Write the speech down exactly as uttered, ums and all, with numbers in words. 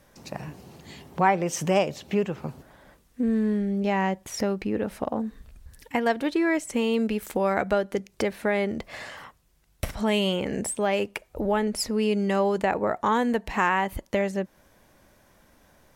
Uh, while it's there, it's beautiful. Mm, yeah, it's so beautiful. I loved what you were saying before about the different planes. Like, once we know that we're on the path, there's a